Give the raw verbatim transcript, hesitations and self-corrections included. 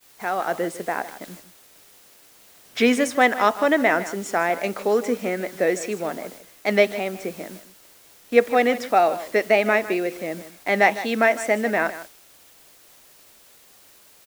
tell others about him. Jesus went up on a mountainside and called to him those he wanted, and they came to him. He appointed twelve that they might be with him, and that he might send them out